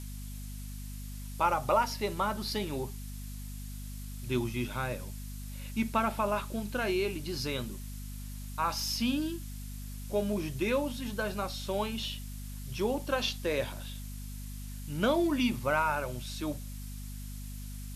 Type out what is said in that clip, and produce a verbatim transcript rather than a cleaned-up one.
para blasfemar do Senhor, Deus de Israel, e para falar contra ele, dizendo: assim como os deuses das nações de outras terras não livraram seu